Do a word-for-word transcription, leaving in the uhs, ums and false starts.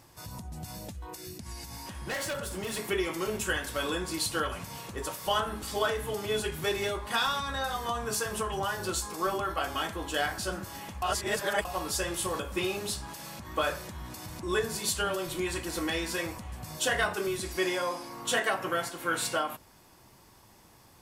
Next up is the music video Moon Trance by Lindsey Stirling. It's a fun, playful music video, kinda along the same sort of lines as Thriller by Michael Jackson. It's on the same sort of themes, but Lindsey Stirling's music is amazing. Check out the music video, check out the rest of her stuff.